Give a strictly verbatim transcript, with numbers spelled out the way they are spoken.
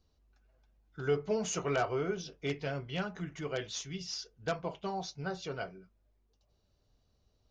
Le pont sur l'Areuse est un bien culturel suisse d'importance nationale.